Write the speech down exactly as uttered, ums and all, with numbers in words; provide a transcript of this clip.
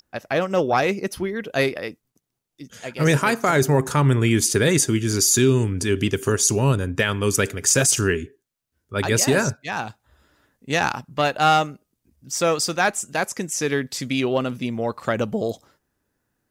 I, I don't know why it's weird. I I, I, guess I mean, Hi-Fi is more commonly used today, so we just assumed it would be the first one, and download's like an accessory. I guess, I guess yeah, yeah, yeah. But um, so so that's that's considered to be one of the more credible